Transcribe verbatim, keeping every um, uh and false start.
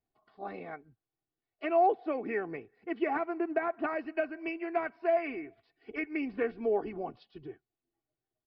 plan. And also hear me, if you haven't been baptized, it doesn't mean you're not saved. It means there's more He wants to do.